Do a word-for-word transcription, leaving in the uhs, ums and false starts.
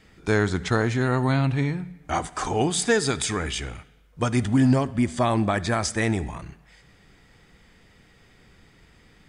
There's a treasure around here? Of course there's a treasure. But it will not be found by just anyone.